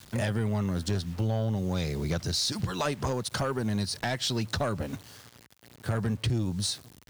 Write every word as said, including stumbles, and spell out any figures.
Everyone was just blown away. We got this super light, oh, it's carbon, and it's actually carbon. Carbon tubes